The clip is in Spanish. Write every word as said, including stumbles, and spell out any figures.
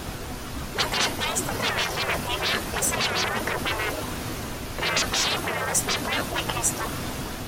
Jesucristo.